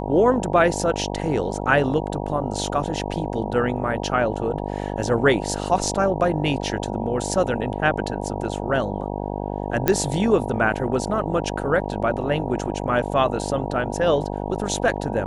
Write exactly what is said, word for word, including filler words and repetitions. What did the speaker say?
Warmed by such tales, I looked upon the Scottish people during my childhood as a race hostile by nature to the more southern inhabitants of this realm, and this view of the matter was not much corrected by the language which my father sometimes held with respect to them.